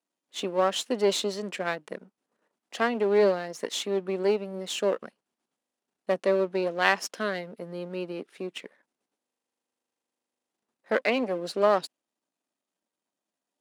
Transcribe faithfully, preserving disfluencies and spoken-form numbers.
She washed the dishes and dried them, trying to realize that she would be leaving this shortly, that there would be a last time in the immediate future. Her anger was lost